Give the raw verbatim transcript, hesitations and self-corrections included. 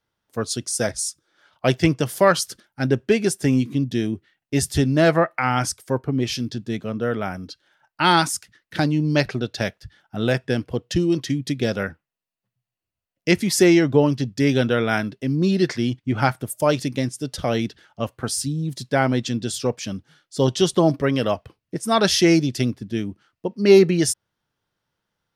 for success. I think the first and the biggest thing you can do is to never ask for permission to dig on their land. Ask, can you metal detect, and let them put two and two together. If you say you're going to dig on their land, immediately you have to fight against the tide of perceived damage and disruption, so just don't bring it up. It's not a shady thing to do, but maybe a